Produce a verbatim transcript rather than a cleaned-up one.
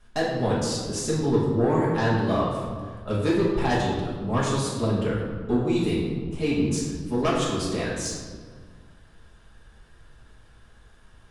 At once the symbol of war and love, a vivid pageant of martial splendor, a weaving, cadence, voluptuous dance.